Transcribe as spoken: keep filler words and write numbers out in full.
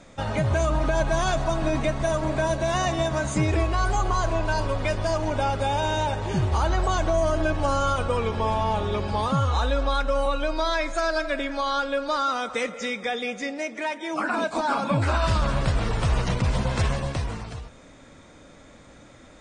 கெத்த விடாத பங்கு கெத்த விடாத எவன் சீருனாலும் மாறுனாலும் கெத்த விடாத அலுமா டோலுமா டோலுமா அலுமா அலுமா டோலுமா இசாலங்கடி மாலுமா தேர்ச்சி கலீஜ் நிக்ராக்கி விடா சாலுமா